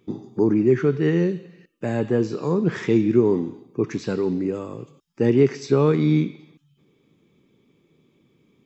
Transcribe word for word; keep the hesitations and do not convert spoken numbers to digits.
بریده شده، بعد از آن خیرون پشت سر اون میاد. در یک جایی